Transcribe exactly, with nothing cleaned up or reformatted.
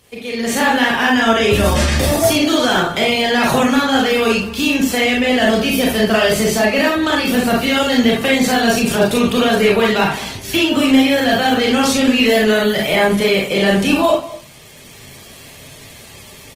Quien les habla, Ana Oreiro. Sin duda, en la jornada de hoy, quince eme, la noticia central es esa gran manifestación en defensa de las infraestructuras de Huelva. Cinco y media de la tarde, no se olviden ante el antiguo